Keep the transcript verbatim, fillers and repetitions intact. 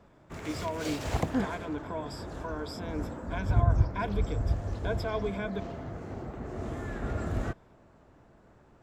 He's already died on the cross for our sins as our advocate. That's how we have the